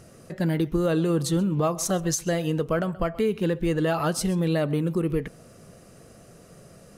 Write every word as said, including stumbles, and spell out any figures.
நடிப்பு அல்லு அர்ஜுன் பாக்ஸ் ஆஃபீஸில் இந்த படம் பட்டையை கிளப்பியதில் ஆச்சரியம் இல்லை அப்படின்னு குறிப்பிட்டு